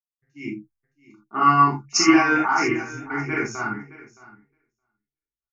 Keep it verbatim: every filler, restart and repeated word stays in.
Aquí. Am, sí, la- ay, es muy interesante.